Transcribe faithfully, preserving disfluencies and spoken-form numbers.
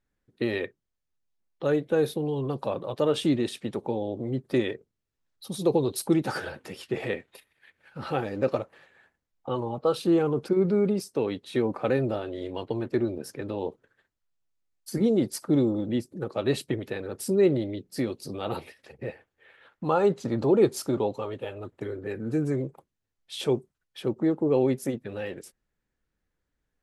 で、大体そのなんか新しいレシピとかを見て、そうすると今度作りたくなってきて、はい。だから、あの、私、あの、トゥードゥーリストを一応カレンダーにまとめてるんですけど、次に作るリス、なんかレシピみたいなのが常にみっつよっつ並んでて、毎日でどれ作ろうかみたいになってるんで、全然食、食欲が追いついてないです。